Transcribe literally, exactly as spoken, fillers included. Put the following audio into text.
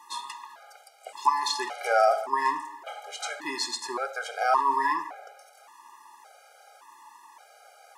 plastic uh, ring. There's two pieces to it. There's an outer ring